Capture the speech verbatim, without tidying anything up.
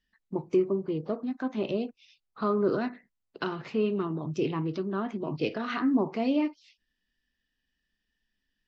mục tiêu công việc tốt nhất có thể. Hơn nữa uh, khi mà bọn chị làm việc trong đó thì bọn chị có hẳn một cái